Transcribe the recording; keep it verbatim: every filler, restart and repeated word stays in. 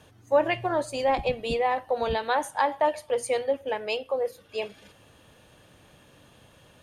Fue reconocida en vida como la más alta expresión del flamenco de su tiempo.